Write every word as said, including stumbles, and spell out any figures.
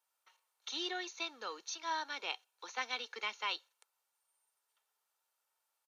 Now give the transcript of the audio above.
黄色い線の内側までお下がりください。